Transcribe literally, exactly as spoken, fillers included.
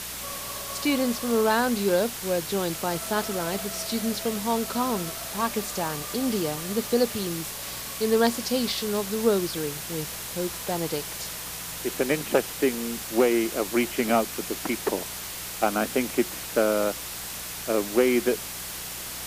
Students from around Europe were joined by satellite with students from Hong Kong, Pakistan, India and the Philippines in the recitation of the Rosary with Pope Benedict. It's an interesting way of reaching out to the people, and I think it's uh, a way that